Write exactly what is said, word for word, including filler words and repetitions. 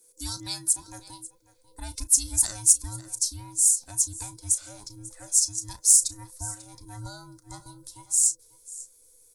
The old man said nothing, but I could see his eyes filled with tears as he bent his head and pressed his lips to her forehead in a long, loving kiss.